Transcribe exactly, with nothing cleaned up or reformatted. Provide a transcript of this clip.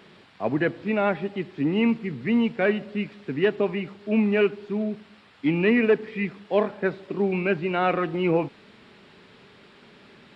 a bude přinášet i snímky vynikajících světových umělců i nejlepších orchestrů mezinárodního